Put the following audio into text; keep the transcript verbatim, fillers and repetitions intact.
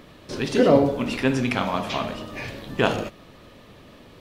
Richtig? Genau. Und ich grinse in die Kamera und freue mich. Ja.